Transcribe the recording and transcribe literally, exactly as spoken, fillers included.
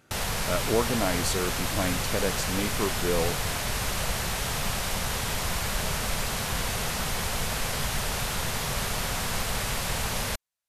uh, organizer behind TEDx Naperville.